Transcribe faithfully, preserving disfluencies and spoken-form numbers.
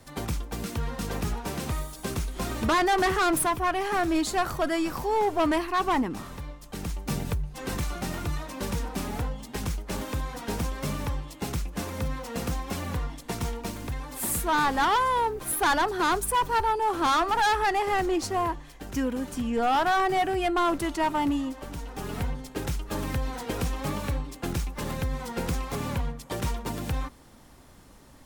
به نام همسفر همیشه خدای خوب و مهربان ما. سلام سلام همسفران و همراهان همیشه، درود یاران روی موج جوانی.